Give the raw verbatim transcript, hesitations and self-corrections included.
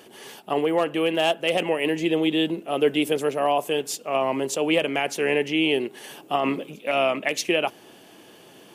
Um, we weren't doing that. They had more energy than we did, uh, their defense versus our offense, um, and so we had to match their energy and um, um, execute at a